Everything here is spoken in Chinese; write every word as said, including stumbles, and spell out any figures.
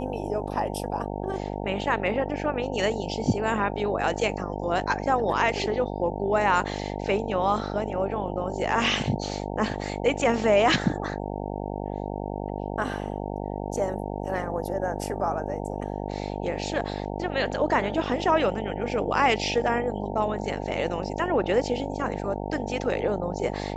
理就排斥吧。没事没事，这说明你的饮食习惯还是比我要健康多了。像我爱吃就火锅呀、肥牛啊、和牛这种东西，哎，那得减肥呀。啊，减，哎，我觉得吃饱了再减。也是，就没有，我感觉就很少有那种就是我爱吃，但是就能帮我减肥的东西。但是我觉得其实你像你说炖鸡腿这种东西，